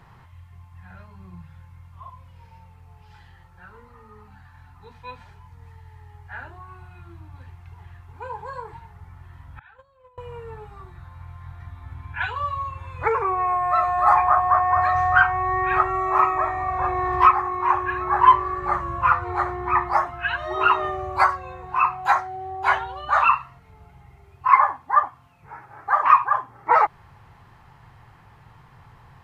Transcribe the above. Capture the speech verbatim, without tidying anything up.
Oh. Oh. Woof woof. Oh. Woo woo.